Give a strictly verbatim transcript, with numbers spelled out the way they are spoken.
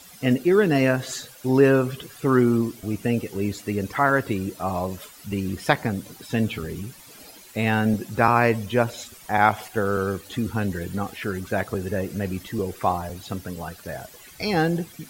And Irenaeus lived through, we think at least, the entirety of the second century and died just after two hundred, not sure exactly the date, maybe two oh five, something like that. And